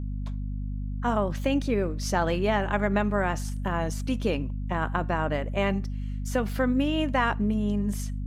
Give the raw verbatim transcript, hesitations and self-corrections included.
Oh, thank you, Shelley. Yeah, I remember us uh, speaking uh, about it. And so for me, that means